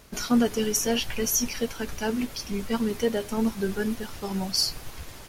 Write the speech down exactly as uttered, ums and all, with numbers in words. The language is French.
Un train d'atterrissage classique rétractable qui lui permettait d'atteindre de bonnes performances.